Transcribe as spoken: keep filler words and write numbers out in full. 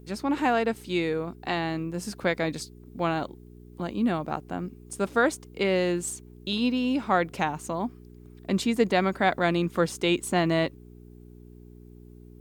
just want to highlight a few, and this is quick. I just want to let you know about them. So the first is Edie Hardcastle, and she's a Democrat running for state Senate